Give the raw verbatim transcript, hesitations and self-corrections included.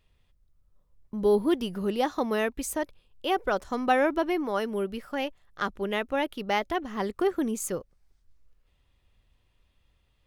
বহু দীঘলীয়া সময়ৰ পিছত এয়া প্ৰথমবাৰৰ বাবে মই মোৰ বিষয়ে আপোনাৰ পৰা কিবা এটা ভালকৈ শুনিছোঁ